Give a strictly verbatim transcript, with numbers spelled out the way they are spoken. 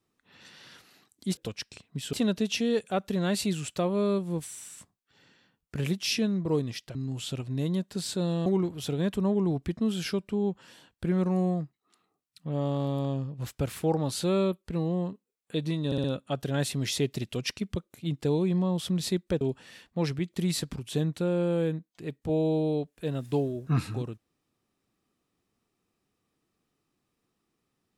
И точки. Истината е, че А тринайсет изостава в приличен брой неща, но сравненията са много, сравнението е много любопитно, защото примерно а, в перформанса примерно един А тринайсет има шейсет и три точки, пък Intel има осемдесет и пет. Може би трийсет процента е, е по е надолу uh-huh. горе.